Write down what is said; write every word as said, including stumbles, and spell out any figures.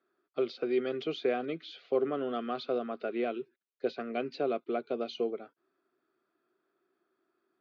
Els sediments oceànics formen una massa de material que s'enganxa a la placa de sobre.